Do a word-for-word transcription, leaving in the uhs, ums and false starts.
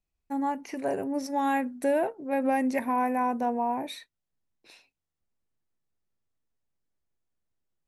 sanatçılarımız vardı ve bence hala da var.